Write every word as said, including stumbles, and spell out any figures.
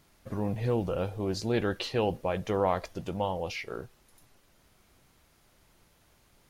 Brunhilde, who is later killed by Durok the Demolisher.